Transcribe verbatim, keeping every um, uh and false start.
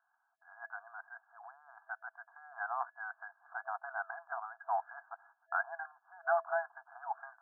J'ai connu M. Sioui et sa petite fille alors que celle-ci fréquentait la même garderie que son fils. Un lien d'amitié et d'entraide s'est créé au fil